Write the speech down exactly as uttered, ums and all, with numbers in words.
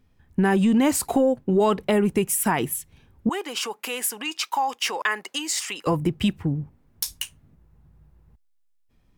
na UNESCO World Heritage Site where they showcase rich culture and history of the people.